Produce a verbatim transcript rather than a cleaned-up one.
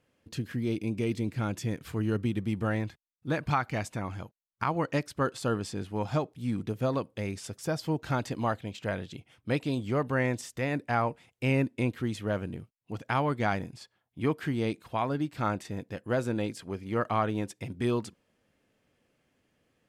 to create engaging content for your B two B brand? Let Podcast Town help. Our expert services will help you develop a successful content marketing strategy, making your brand stand out and increase revenue. With our guidance, you'll create quality content that resonates with your audience and builds